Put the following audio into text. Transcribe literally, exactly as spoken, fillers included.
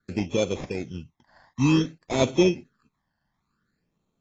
be devastating. You, I think